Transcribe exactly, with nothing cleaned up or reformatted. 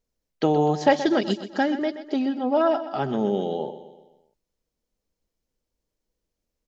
と、最初のいっかいめっていうのは、あの、